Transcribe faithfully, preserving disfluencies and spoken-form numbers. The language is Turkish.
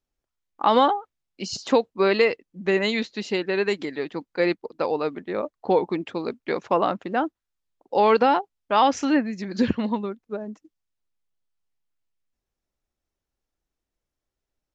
Ama iş çok böyle deney üstü şeylere de geliyor. Çok garip da olabiliyor. Korkunç olabiliyor falan filan. Orada rahatsız edici bir durum olurdu bence.